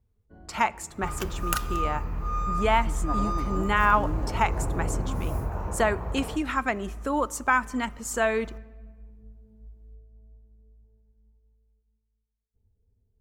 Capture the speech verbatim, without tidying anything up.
Text message me here. Yes, you can now text message me. So if you have any thoughts about an episode,